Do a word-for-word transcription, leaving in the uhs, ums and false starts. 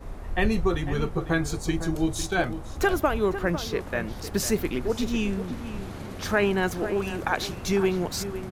Anybody with a propensity towards STEM. Tell us about your apprenticeship then, specifically. What did you train as? What were you actually doing? What's